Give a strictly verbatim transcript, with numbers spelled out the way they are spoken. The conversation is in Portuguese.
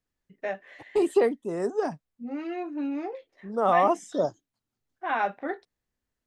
Tem certeza? Uhum. Mas Nossa! ah, por